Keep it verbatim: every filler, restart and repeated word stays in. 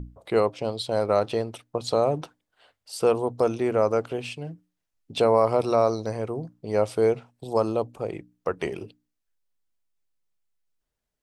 आपके ऑप्शंस हैं राजेंद्र प्रसाद, सर्वपल्ली राधाकृष्ण, जवाहरलाल नेहरू या फिर वल्लभ भाई पटेल।